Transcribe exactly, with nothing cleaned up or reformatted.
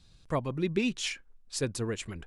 "Probably beach," said Sir Richmond.